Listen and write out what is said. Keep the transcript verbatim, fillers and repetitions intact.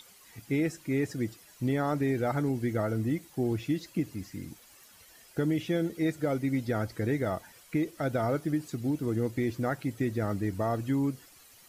ਇਸ ਕੇਸ ਵਿੱਚ ਨਿਆਂ ਦੇ ਰਾਹ ਨੂੰ ਵਿਗਾੜਨ ਦੀ ਕੋਸ਼ਿਸ਼ ਕੀਤੀ ਸੀ। ਕਮਿਸ਼ਨ ਇਸ ਗੱਲ ਦੀ ਵੀ ਜਾਂਚ ਕਰੇਗਾ ਕਿ ਅਦਾਲਤ ਵਿੱਚ ਸਬੂਤ ਵਜੋਂ ਪੇਸ਼ ਨਾ ਕੀਤੇ ਜਾਣ ਦੇ ਬਾਵਜੂਦ